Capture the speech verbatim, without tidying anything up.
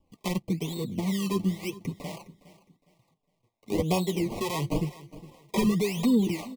parte delle bande di Jupiter, le bande dei serafini, come dei duri,